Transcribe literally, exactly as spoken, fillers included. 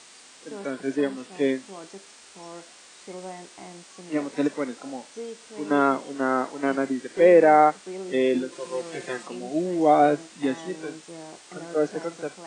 Entonces digamos que digamos que le pones como una, una, una nariz de pera, eh, los ojos que sean como uvas y así, entonces con todo este concepto